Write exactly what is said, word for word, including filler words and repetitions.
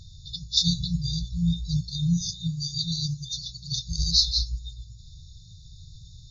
Su trabajo continúa con ella en muchos otros países.